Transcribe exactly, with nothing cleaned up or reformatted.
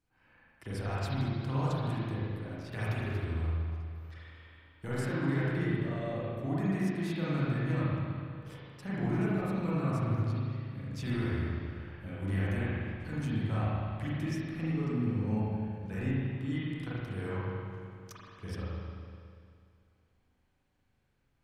그래서 아침부터 점심때까지 하게 되고요. 열살 우리 아들이 어, 골든디스크 시간만 되면 잘 모르는 방송만 나와서 그런지 지루해요. 우리 아들 현준이가 비틀스 팬이거든요. Let it be 부탁드려요. 그래서